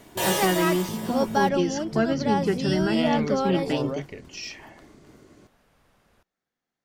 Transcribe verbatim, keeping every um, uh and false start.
Acá de México, hoy es jueves veintiocho de mayo del dos mil veinte.